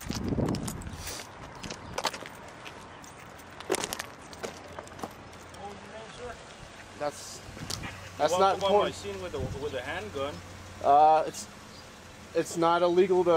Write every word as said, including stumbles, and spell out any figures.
That's that's what not important. My scene with the with the handgun. Uh, it's it's not illegal to.